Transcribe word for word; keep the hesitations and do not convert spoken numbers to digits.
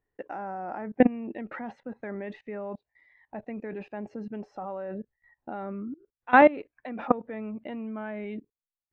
Uh, I've been impressed with their midfield. I think their defense has been solid. Um, I am hoping in my